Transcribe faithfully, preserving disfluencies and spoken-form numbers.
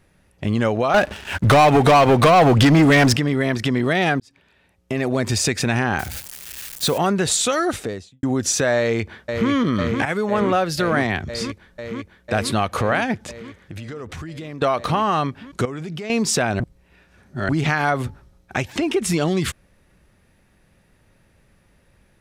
And you know what? Gobble, gobble, gobble. Give me Rams, give me Rams, give me Rams. And it went to six and a half. So on the surface, you would say, hmm, everyone loves the Rams. That's not correct. If you go to pregame dot com, go to the Game Center. We have, I think it's the only